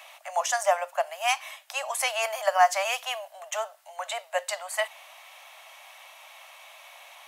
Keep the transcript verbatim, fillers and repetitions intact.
emotions develop करने हैं कि उसे ये नहीं लगना चाहिए कि जो मुझे बच्चे दूसरे